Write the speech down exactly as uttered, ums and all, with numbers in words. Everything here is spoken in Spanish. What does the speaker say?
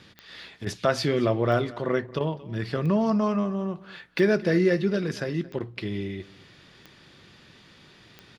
espacio laboral correcto, me dijeron, no, no, no, no, no, quédate ahí, ayúdales ahí porque